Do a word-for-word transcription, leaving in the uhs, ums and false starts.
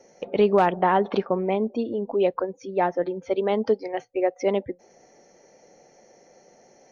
Riguarda altri commenti in cui è consigliato l'inserimento di una spiegazione più